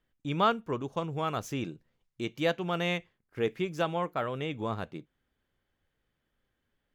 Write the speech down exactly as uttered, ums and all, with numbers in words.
ইমান প্ৰদূষণ হোৱা নাছিল এতিয়াতো মানে ট্ৰেফিক জামৰ কাৰণেই গুৱাহাটীত